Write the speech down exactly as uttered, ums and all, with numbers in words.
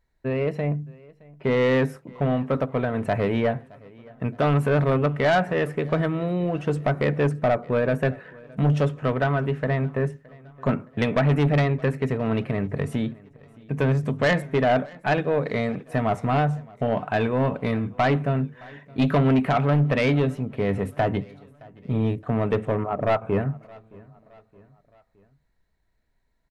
D S, que es como un protocolo de mensajería. Entonces, ROS lo que hace es que coge muchos paquetes para poder hacer muchos programas diferentes con lenguajes diferentes que se comuniquen entre sí. Entonces tú puedes aspirar algo en C más más o algo en Python y comunicarlo entre ellos sin que se estalle y como de forma rápida.